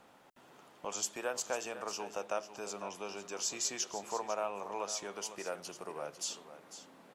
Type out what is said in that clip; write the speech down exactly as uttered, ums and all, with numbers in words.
Els aspirants que hagin resultat aptes en els dos exercicis conformaran la relació d'aspirants aprovats.